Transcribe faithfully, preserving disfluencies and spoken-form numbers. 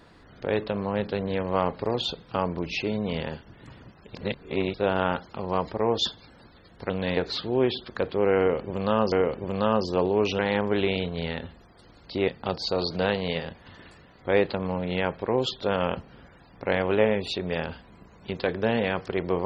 Поэтому это не вопрос обучения, это вопрос про свойств, которые в нас, в нас заложено явление, те от создания. Поэтому я просто проявляю себя, и тогда я пребываю